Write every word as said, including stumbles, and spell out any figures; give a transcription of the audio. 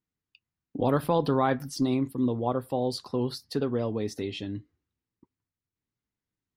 Waterfall derived its name from the waterfalls close to the railway station.